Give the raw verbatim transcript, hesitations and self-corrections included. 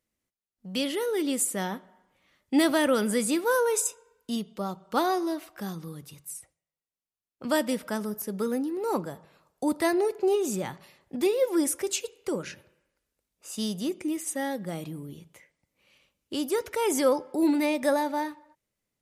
Бежала лиса, на ворон зазевалась и попала в колодец. Воды в колодце было немного, утонуть нельзя, да и выскочить тоже. Сидит лиса, горюет. Идет козел, умная голова.